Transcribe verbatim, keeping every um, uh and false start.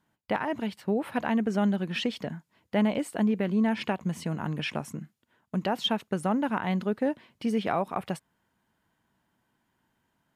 Der Albrechtshof hat eine besondere Geschichte, denn er ist an die Berliner Stadtmission angeschlossen. Und das schafft besondere Eindrücke, die sich auch auf das